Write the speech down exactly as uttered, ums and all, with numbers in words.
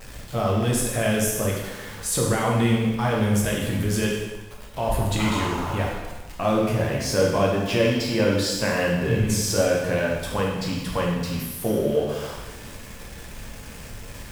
uh, list as like surrounding islands that you can visit off of Jeju. Yeah. Okay, so by the J T O standards, mm-hmm. circa twenty twenty-four,